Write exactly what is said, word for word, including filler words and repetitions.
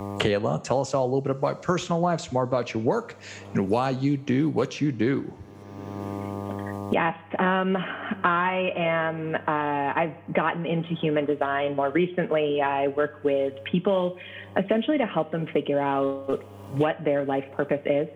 Kayla, tell us all a little bit about personal life, some more about your work, and why you do what you do. Yes, um, I am, uh, I've gotten into human design more recently. I work with people essentially to help them figure out what their life purpose is.